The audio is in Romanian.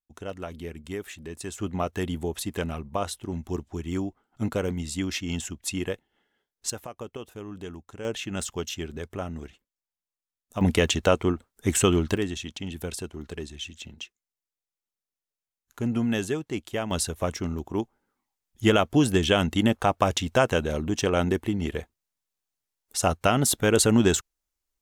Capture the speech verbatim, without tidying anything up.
lucrat la gherghef și de țesut materii vopsite în albastru, în purpuriu, în cărămiziu și insubțire, să facă tot felul de lucrări și născociri de planuri. Am încheiat citatul, Exodul treizeci și cinci, versetul treizeci și cinci. Când Dumnezeu te cheamă să faci un lucru, El a pus deja în tine capacitatea de a-l duce la îndeplinire. Satan speră să nu descoperi